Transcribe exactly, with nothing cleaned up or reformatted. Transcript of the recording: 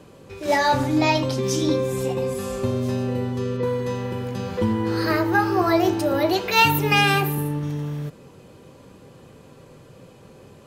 Love like Jesus. Have a holy, jolly Christmas.